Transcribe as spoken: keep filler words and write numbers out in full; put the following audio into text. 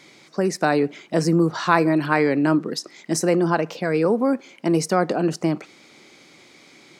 place value as we move higher and higher in numbers. And so they know how to carry over, and they start to understand